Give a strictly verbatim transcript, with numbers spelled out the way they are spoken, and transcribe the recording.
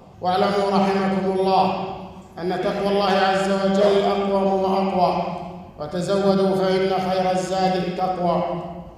واعلموا رحمكم الله أن تقوى الله عز وجل أقوم وأقوى، وتزودوا فإن خير الزاد التقوى،